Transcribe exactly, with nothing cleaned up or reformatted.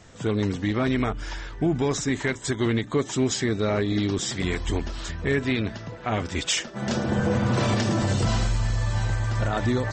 aktuelnim zbivanjima u Bosni i Hercegovini, kod susjeda i u svijetu. Edin Avdić. Radio